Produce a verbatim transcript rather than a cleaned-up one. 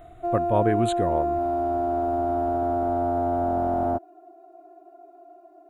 but Bobby was gone.